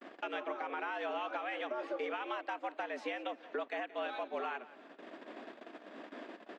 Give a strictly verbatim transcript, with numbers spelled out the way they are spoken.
A nuestro camarada Diosdado Cabello y vamos a estar fortaleciendo lo que es el poder popular.